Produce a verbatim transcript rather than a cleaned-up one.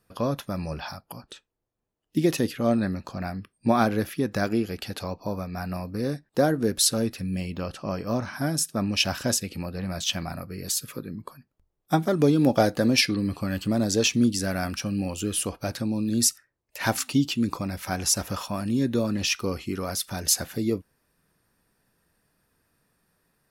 و ملحقات. دیگه تکرار نمی کنم. معرفی دقیق کتاب‌ها و منابع در وبسایت می دات آی آر هست و مشخصه که ما داریم از چه منابعی استفاده می‌کنیم. اول با یه مقدمه شروع می‌کنه که من ازش میگذرم چون موضوع صحبتمون نیست. تفکیک می‌کنه فلسفه خوانی دانشگاهی رو از فلسفه